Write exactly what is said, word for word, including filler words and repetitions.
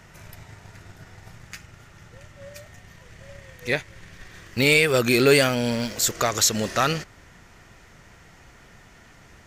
Ya. Ini bagi lo yang suka kesemutan,